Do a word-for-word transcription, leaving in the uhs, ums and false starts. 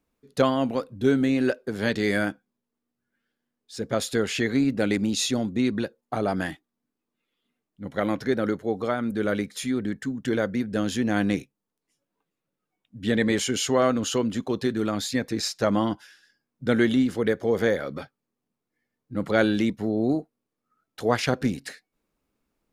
septembre deux mille vingt et un. C'est Pasteur Chéri dans l'émission Bible à la main. Nous allons entrer dans le programme de la lecture de toute la Bible dans une année. Bien-aimés, ce soir, nous sommes du côté de l'Ancien Testament, dans le livre des Proverbes. Nous allons lire pour vous trois chapitres.